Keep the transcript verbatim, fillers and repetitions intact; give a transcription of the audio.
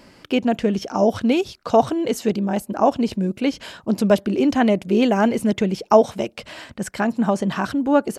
geht natürlich auch nicht. Kochen ist für die meisten auch nicht möglich. Und zum Beispiel Internet, W L A N ist natürlich auch weg. Das Krankenhaus in Hachenburg ist